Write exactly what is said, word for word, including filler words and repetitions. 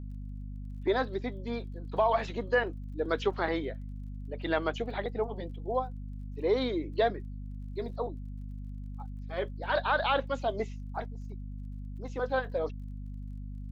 في ناس بتدي انطباع وحش جدا لما تشوفها هي، لكن لما تشوف الحاجات اللي هم بينتجوها تلاقيه جامد جامد قوي. فاهم؟ عارف, عارف مثلا ميسي، عارف ميسي ميسي مثلا انت لو